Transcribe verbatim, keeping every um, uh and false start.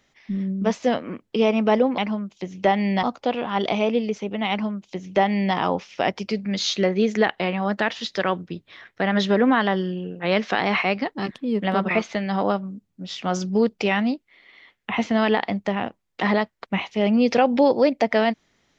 مم. بس م- يعني بلوم عيالهم في الزن اكتر على الاهالي اللي سايبين عيالهم في الزن او في اتيتيود مش لذيذ. لا يعني هو انت عارفش تربي، فانا مش بلوم على العيال في اي حاجه. اكيد لما طبعا. بحس ان هو مش مظبوط يعني، احس ان هو لا، انت اهلك محتاجين يتربوا وانت كمان